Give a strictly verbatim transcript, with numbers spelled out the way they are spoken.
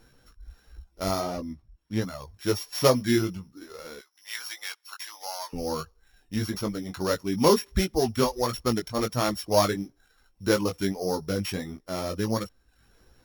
Um, you know, just some dude uh, using it for too long or using something incorrectly. Most people don't want to spend a ton of time squatting, deadlifting, or benching. Uh, they want to